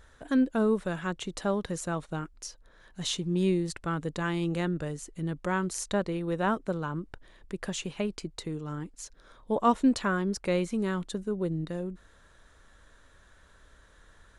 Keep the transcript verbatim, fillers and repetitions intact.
and over had she told herself that, as she mused by the dying embers in a brown study without the lamp because she hated two lights, or oftentimes gazing out of the window